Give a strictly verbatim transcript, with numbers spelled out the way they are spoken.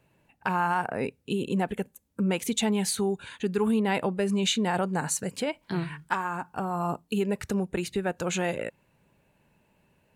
A i, i napríklad Mexičania sú že druhý najobeznejší národ na svete. Mm. A uh, jednak k tomu prispieva to, že